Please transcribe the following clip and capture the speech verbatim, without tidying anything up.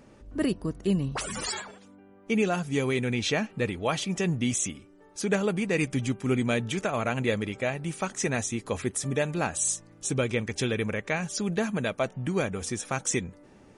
berikut ini. Inilah V O A Indonesia dari Washington D C. Sudah lebih dari tujuh puluh lima juta orang di Amerika divaksinasi covid sembilan belas. Sebagian kecil dari mereka sudah mendapat dua dosis vaksin.